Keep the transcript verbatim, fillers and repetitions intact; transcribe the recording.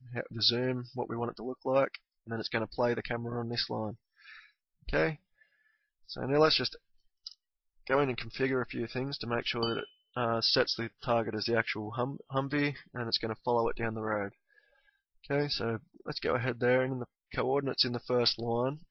the zoom, what we want it to look like, and then it's going to play the camera on this line. Okay, so now let's just go in and configure a few things to make sure that it uh, sets the target as the actual hum Humvee, and it's going to follow it down the road. Okay, so let's go ahead there, and in the coordinates in the first line,